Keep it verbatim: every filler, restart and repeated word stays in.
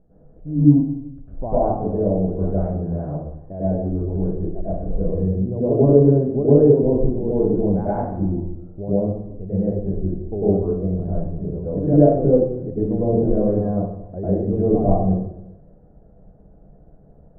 few spots available for dining now as we record this episode. And you know, what are they going to, what are they most looking forward to going back to once and if this is over anytime soon? So it's a good episode. If you're going through that right now, I enjoy talking to